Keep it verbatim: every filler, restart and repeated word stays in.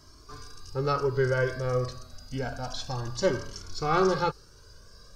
and that would be rape mode. Yeah, that's fine too. So I only have